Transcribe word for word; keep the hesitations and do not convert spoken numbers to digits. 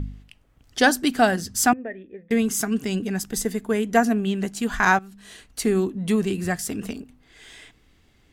Just because somebody is doing something in a specific way doesn't mean that you have to do the exact same thing.